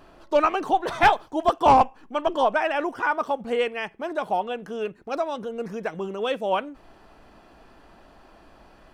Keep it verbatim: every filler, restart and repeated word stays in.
ตัวนั้นมันครบแล้วกูประกอบมันประกอบได้แล้วลูกค้ามาคอมเพลนไงแม่งจะขอเงินคืนมันก็ต้องเอาเงินคืนจากมึงนะเว้ยฝน